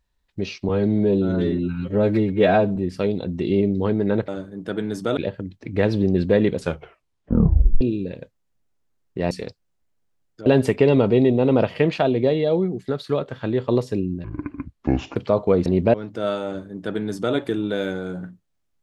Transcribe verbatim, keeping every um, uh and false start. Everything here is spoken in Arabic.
مش مهم ايوه. الراجل جه قعد يصين قد ايه، المهم ان انا في انت بالنسبه لك. الاخر الجهاز بالنسبه لي يبقى سهل. ال- يعني بالانس كده ما بين ان انا ما ارخمش على اللي جاي قوي، وفي نفس الوقت اخليه يخلص التاسك بتاعه كويس يعني. وانت انت بالنسبه لك